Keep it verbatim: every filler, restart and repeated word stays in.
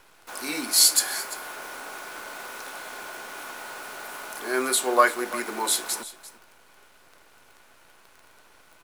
east. And this will likely be the most extensive.